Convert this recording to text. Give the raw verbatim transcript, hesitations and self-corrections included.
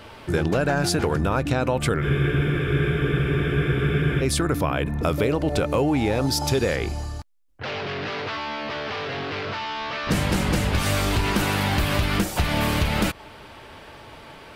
than lead-acid or NiCad alternative. A certified, available to O E Ms today.